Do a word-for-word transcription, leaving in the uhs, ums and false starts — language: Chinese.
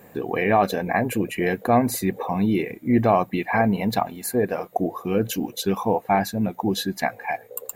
围绕着男主角冈崎朋也遇到比他年长一岁的古河渚之后发生的故事展开。